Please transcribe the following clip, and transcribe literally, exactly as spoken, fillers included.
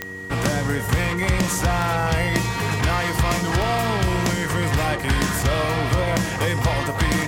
Everything inside. Now you find the wall, it feels like it's over. They bought a piece.